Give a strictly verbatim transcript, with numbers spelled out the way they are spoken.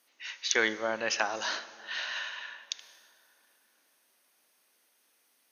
秀一半那啥了。